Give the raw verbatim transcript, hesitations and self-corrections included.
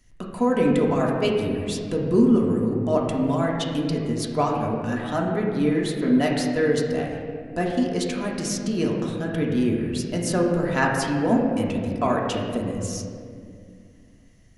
According to our figures, the Boolaroo ought to march into this grotto a hundred years from next Thursday, but he is trying to steal a hundred years, and so perhaps he won't enter the Arch of Venice.